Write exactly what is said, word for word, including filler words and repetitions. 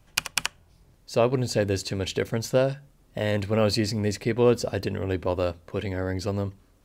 So I wouldn't say there's too much difference there. And when I was using these keyboards, I didn't really bother putting O-rings on them.